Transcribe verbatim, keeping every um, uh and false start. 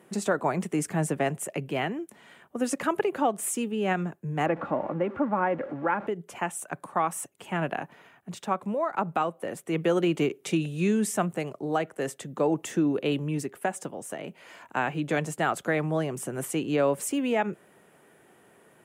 to start going to these kinds of events again? Well, there's a company called C V M Medical, and they provide rapid tests across Canada. And to talk more about this, the ability to, to use something like this to go to a music festival, say, uh, he joins us now. It's Graham Williamson, the C E O of C V M